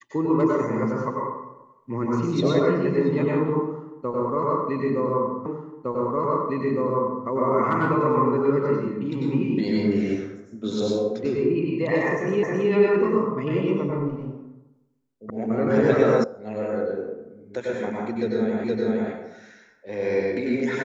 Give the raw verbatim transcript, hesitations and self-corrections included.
كله بس هندسه فقط. مهندسين دلوقتي لازم يعملوا دورات للاداره، دورات للاداره، او اهم دوره موجوده دلوقتي البي ام بي بالظبط. دي دي اساسيه هي ما هي انا متفق معاك جدا جدا. بي ام